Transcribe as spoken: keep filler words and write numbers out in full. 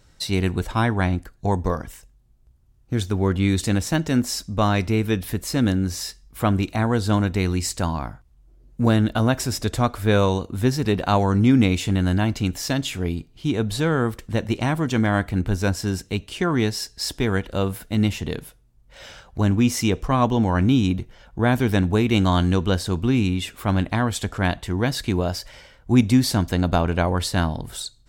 associated with high rank or birth. Here's the word used in a sentence by David Fitzsimmons from the Arizona Daily Star. When Alexis de Tocqueville visited our new nation in the nineteenth century, he observed that the average American possesses a curious spirit of initiative. When we see a problem or a need, rather than waiting on noblesse oblige from an aristocrat to rescue us, we do something about it ourselves.